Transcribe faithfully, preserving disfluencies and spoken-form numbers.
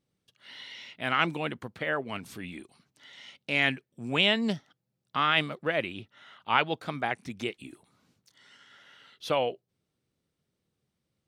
And I'm going to prepare one for you. And when I'm ready, I will come back to get you. So